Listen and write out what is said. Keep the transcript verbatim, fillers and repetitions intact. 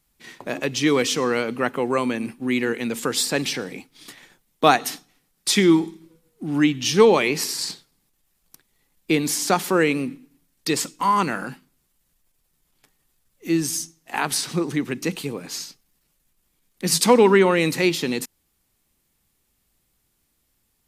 a Jewish or a Greco-Roman reader in the first century. But to rejoice in suffering dishonor is absolutely ridiculous. It's a total reorientation. It's